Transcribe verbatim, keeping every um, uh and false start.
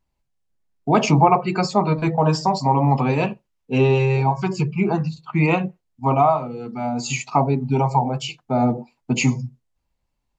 Ouais, tu vois l'application de tes connaissances dans le monde réel et en fait, c'est plus industriel. Voilà, euh, bah, si tu travailles de l'informatique, bah, bah, tu